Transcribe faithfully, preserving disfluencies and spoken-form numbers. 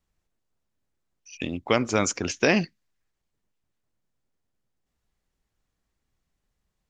Sim. Quantos anos que eles têm?